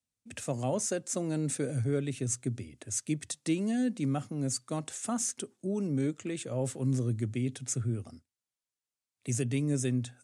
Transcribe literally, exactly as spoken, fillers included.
Mit Voraussetzungen für erhörliches Gebet. Es gibt Dinge, die machen es Gott fast unmöglich, auf unsere Gebete zu hören. Diese Dinge sind